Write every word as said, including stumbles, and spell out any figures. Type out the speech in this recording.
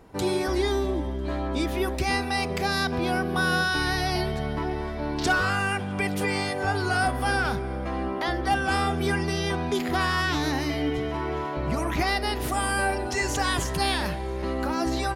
Kill you if you can't make up your mind. Torn between the lover and the love you leave behind. You're headed for disaster, cause you